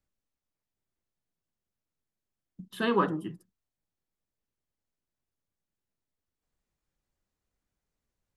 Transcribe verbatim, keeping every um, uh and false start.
所以我就觉得。